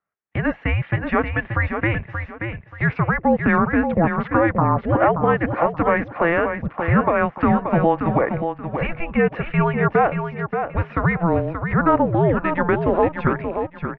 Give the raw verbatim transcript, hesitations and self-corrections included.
In a safe and judgment-free space, your cerebral therapist or prescriber will outline a customized plan with clear milestones along the way, so you can get to feeling your best. With Cerebral, you're not alone in your mental health journey.